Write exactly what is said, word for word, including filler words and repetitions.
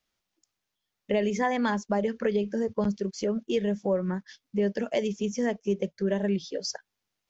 Realiza además varios proyectos de construcción y reforma de otros edificios de arquitectura religiosa.